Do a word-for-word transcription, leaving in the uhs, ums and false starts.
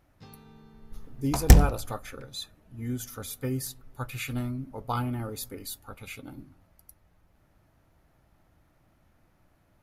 These are data structures used for space partitioning or binary space partitioning.